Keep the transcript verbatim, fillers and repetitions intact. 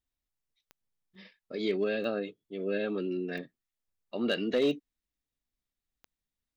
Phải về quê thôi, về quê mình à, ổn định tí.